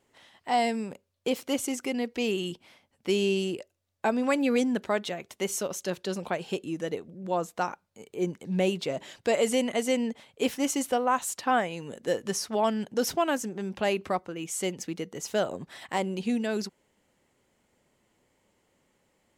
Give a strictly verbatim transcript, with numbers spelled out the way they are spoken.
Um, if this is going to be the, I mean, when you're in the project, this sort of stuff doesn't quite hit you that it was that in major. But as in, as in, if this is the last time that the Swan, the Swan hasn't been played properly since we did this film, and who knows